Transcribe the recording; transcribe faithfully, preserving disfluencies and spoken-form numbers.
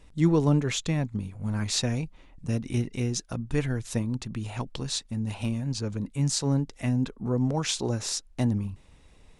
You will understand me when I say that it is a bitter thing to be helpless in the hands of an insolent and remorseless enemy.